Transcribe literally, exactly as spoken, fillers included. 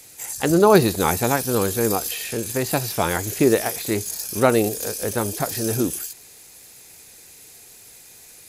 And the noise is nice. I like the noise very much, and it's very satisfying. I can feel it actually running as I'm touching the hoop.